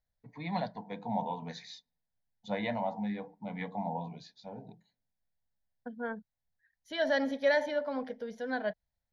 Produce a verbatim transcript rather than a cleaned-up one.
Fui y me la topé como dos veces. O sea, ella nomás me dio, me vio como dos veces, ¿sabes? De que, Ajá. Sí, o sea, ni siquiera ha sido como que tuviste una